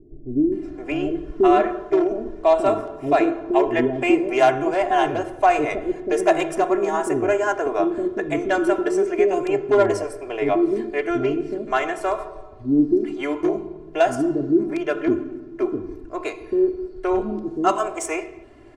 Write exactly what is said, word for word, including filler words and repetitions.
V R to cos of phi, outlet पे V R to है and angle phi है, तो इसका x का पॉइंट यहाँ से पूरा यहाँ तक होगा, तो इन टर्म्स ऑफ डिस्टेंस लिखे तो हमें ये पूरा डिस्टेंस मिलेगा, it will be minus of U two plus V W to. Okay, तो अब हम इसे